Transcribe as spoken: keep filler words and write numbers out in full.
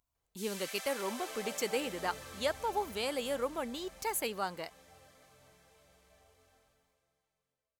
இவங்க கிட்ட ரொம்ப பிடிச்சதே இதுதான். எப்பவும் வேலைய ரொம்ப நீட்டா செய்வாங்க.